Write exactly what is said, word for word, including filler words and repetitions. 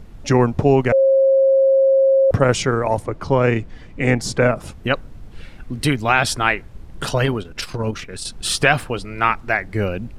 Jordan Poole got pressure off of Klay and Steph. Yep. Dude, last night, Klay was atrocious. Steph was not that good.